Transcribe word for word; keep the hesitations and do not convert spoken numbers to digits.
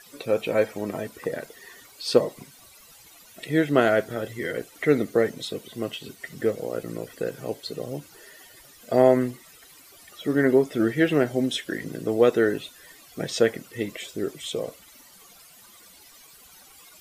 touch iPhone, iPad. So, here's my iPod here. I turned the brightness up as much as it could go. I don't know if that helps at all. Um, so we're going to go through. Here's my home screen, and the weather is my second page through. So,